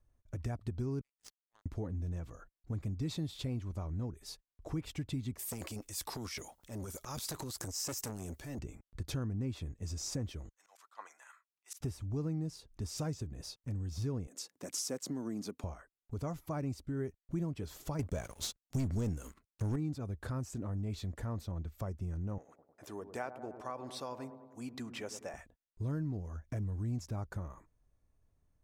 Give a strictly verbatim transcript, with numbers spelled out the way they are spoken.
Adaptability is more important than ever. When conditions change without notice, quick strategic thinking is crucial, and with obstacles consistently impending, determination is essential in overcoming them. It's this willingness, decisiveness, and resilience that sets Marines apart. With our fighting spirit, we don't just fight battles, we win them. Marines are the constant our nation counts on to fight the unknown. And through adaptable problem solving, we do just that. Learn more at marines dot com.